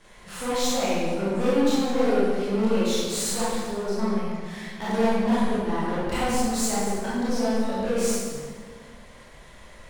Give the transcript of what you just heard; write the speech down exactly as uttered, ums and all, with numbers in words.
Fresh faith, a raging wave of humiliation swept through his mind, and he had nothing now but a personal sense of undeserved abysm.